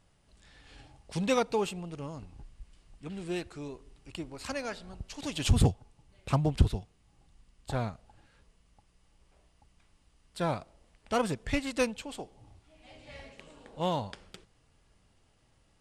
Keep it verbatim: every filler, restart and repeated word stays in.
군대 갔다 오신 분들은 여러분들 왜 그 이렇게 뭐 산에 가시면 초소 있죠, 초소. 단범 초소. 자, 자 따라보세요. 폐지된 초소. 어,